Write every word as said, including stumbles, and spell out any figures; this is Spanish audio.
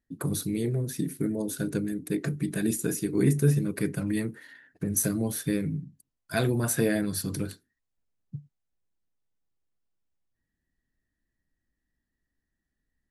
consumimos y fuimos altamente capitalistas y egoístas, sino que también pensamos en algo más allá de nosotros.